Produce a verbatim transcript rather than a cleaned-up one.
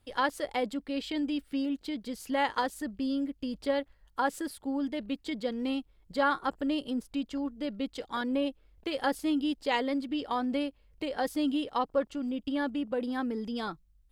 अस एजुकेशन दी फील्ड च जिसलै अस बीइंग टीचर अस स्कूल दे बिच्च जन्ने जां अपने इंस्टीच्यूट दे बिच्च औन्ने ते असेंगी चैलेंज बी औंदे ते असेंगी आपरचूनिटियां बी बड़ियां मिलदियां